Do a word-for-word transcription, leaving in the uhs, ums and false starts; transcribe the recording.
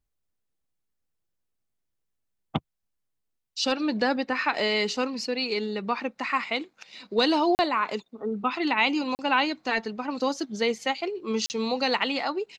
شرم ده بتاعها آه، شرم سوري البحر بتاعها حلو، ولا هو الع... البحر العالي والموجة العالية بتاعت البحر المتوسط زي الساحل، مش الموجة العالية قوي،